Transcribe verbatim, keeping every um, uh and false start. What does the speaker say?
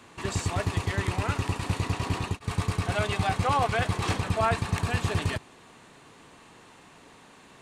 just select the gear you want, and then when you let go of it, it applies the tension again.